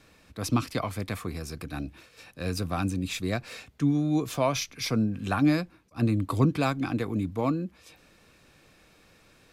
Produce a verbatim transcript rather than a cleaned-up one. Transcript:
Das macht ja auch Wettervorhersage dann äh, so wahnsinnig schwer. Du forschst schon lange an den Grundlagen an der Uni Bonn.